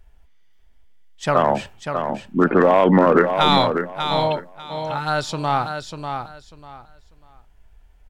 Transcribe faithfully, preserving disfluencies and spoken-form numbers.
sjálfur, sjálfur. Já, við þurfum almaður, almaður. Já, já, það er svona, það er svona, svona